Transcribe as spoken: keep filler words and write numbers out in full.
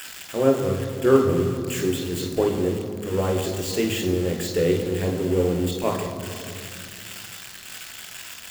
However, Durham, true to his appointment, arrived at the station the next day and had the will in his pocket.